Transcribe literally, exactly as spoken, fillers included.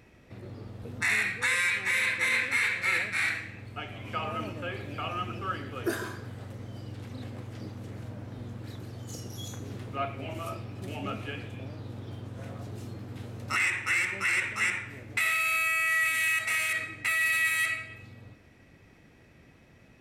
Thank you. Caller number two. Caller number three, please. Would you like to warm up? Warm up, Jason.